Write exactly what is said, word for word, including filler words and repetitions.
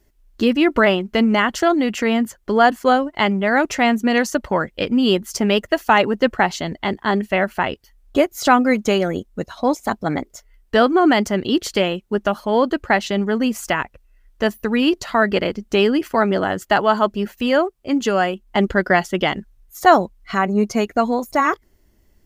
Give your brain the natural nutrients, blood flow, and neurotransmitter support it needs to make the fight with depression an unfair fight. Get stronger daily with Whole Supplement. Build momentum each day with the Whole Depression Relief Stack, the three targeted daily formulas that will help you feel, enjoy, and progress again. So, how do you take the whole stack?